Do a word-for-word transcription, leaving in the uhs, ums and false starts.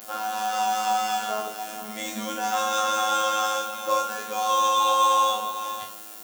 میدونم